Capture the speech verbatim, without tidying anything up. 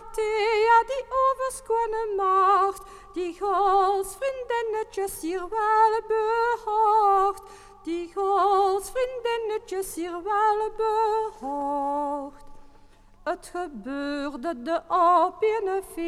Ja, die overschone macht, die als vriendinnetjes hier wel behoort, die als vriendinnetjes hier wel behoort. Het gebeurde de op in een